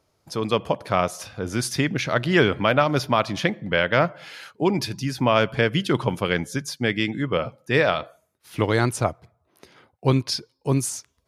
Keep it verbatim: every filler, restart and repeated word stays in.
zu unserem Podcast Systemisch Agil. Mein Name ist Martin Schenkenberger und diesmal per Videokonferenz sitzt mir gegenüber der Florian Zapp. Und uns